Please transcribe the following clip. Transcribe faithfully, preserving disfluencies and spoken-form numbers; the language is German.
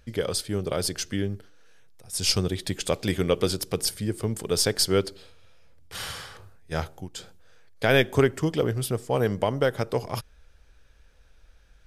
Siege aus vierunddreißig Spielen. Das ist schon richtig stattlich. Und ob das jetzt Platz vier, fünf oder sechs wird, pff, ja gut. Kleine Korrektur, glaube ich, müssen wir vornehmen. Bamberg hat doch acht